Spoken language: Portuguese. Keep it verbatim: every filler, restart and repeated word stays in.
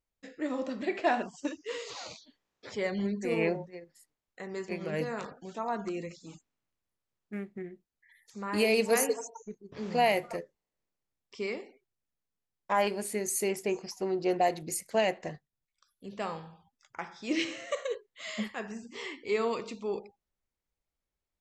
pra voltar pra casa. Que é muito. Meu Deus, É mesmo eu gosto. muita, muita ladeira aqui. Uhum. E aí Mas vai. você de Hum, bicicleta? quê? Aí você, vocês têm costume de andar de bicicleta? Então, aqui. a bici- Eu, tipo,